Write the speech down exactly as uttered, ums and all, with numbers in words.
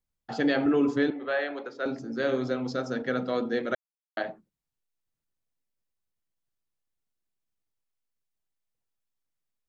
عشان يعملوا الفيلم بقى ايه متسلسل زي زي المسلسل كده، تقعد ايه مركز معاه.